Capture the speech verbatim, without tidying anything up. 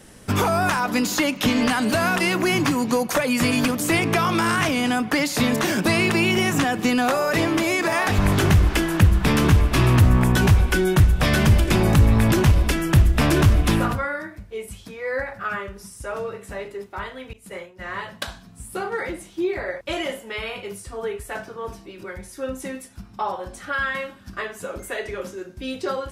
Oh, I've been shaking, I love it when you go crazy. You take all my inhibitions, baby, there's nothing holding me back. Summer is here. I'm so excited to finally be saying that. Summer is here. It is May. It's totally acceptable to be wearing swimsuits all the time. I'm so excited to go to the beach all the time.